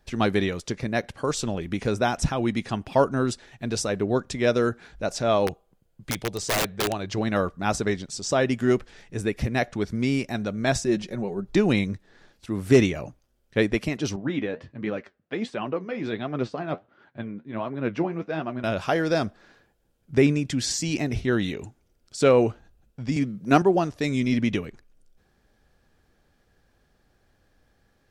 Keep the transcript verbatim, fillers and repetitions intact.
through my videos, to connect personally, because that's how we become partners and decide to work together. That's how people decide they want to join our Massive Agent Society group, is they connect with me and the message and what we're doing through video. Okay. They can't just read it and be like, they sound amazing, I'm going to sign up and, you know, I'm going to join with them, I'm going to hire them. They need to see and hear you. So the number one thing you need to be doing